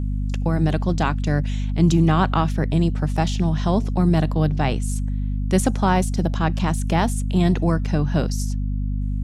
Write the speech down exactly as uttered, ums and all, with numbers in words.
or a medical doctor and do not offer any professional health or medical advice. This applies to the podcast guests and or co-hosts.